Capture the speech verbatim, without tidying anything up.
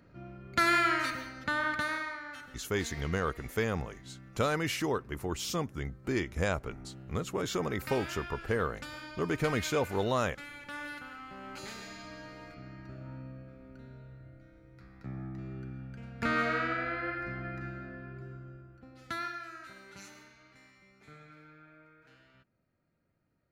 Facing American families. Time is short before something big happens, and that's why so many folks are preparing. They're becoming self-reliant.